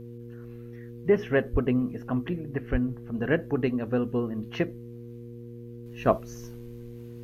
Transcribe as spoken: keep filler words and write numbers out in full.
This red pudding is completely different from the red pudding available in chip shops.